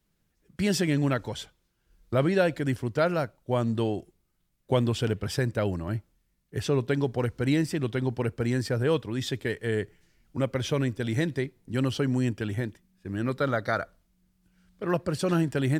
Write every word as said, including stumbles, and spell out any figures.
piensen en una cosa. La vida hay que disfrutarla cuando, cuando se le presenta a uno. ¿eh? Eso lo tengo por experiencia y lo tengo por experiencias de otros. Dice que eh, una persona inteligente, yo no soy muy inteligente, se me nota en la cara, pero las personas inteligentes